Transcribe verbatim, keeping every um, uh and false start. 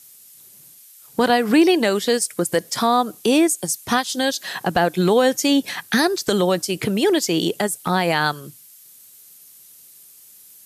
What I really noticed was that Tom is as passionate about loyalty and the loyalty community as I am.